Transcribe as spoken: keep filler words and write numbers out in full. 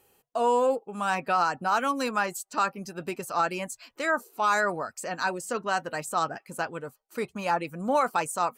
Oh my God. Not only am I talking to the biggest audience, there are fireworks. And I was so glad that I saw that because that would have freaked me out even more if I saw it